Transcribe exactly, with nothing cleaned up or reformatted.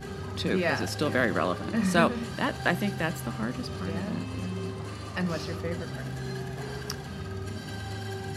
too, because yeah. it's still very relevant. So that I think that's the hardest part yeah. of it. And what's your favorite part?